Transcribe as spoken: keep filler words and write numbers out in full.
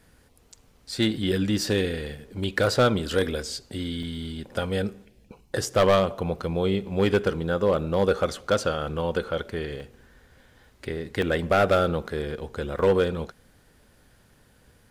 Sí, y él dice, mi casa, mis reglas. Y también estaba como que muy, muy determinado a no dejar su casa, a no dejar que, que, que la invadan o que, o que la roben. O...